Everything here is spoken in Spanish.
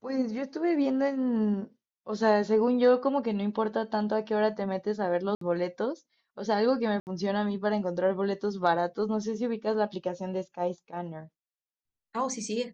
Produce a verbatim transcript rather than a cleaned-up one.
Pues yo estuve viendo en, o sea, según yo, como que no importa tanto a qué hora te metes a ver los boletos. O sea, algo que me funciona a mí para encontrar boletos baratos. No sé si ubicas la aplicación de Skyscanner. Ah, oh, sí, sí.